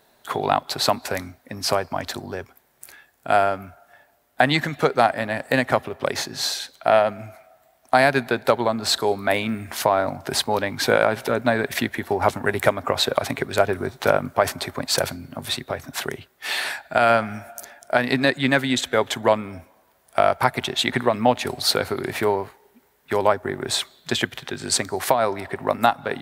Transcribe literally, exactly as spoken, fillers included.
call out to something inside my tool lib. Um, and you can put that in a, in a couple of places. Um, I added the double underscore main file this morning, so I, I know that a few people haven't really come across it. I think it was added with um, Python two point seven, obviously Python three. Um, and it ne you never used to be able to run uh, packages. You could run modules, so if, if your, your library was distributed as a single file, you could run that, but